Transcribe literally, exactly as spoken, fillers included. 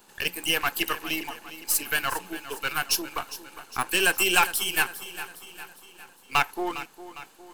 Erik Diema, Kipper Plimo, Silvano Rocundo, Bernard Ciumba, Abdella Di Lachina, Maconi,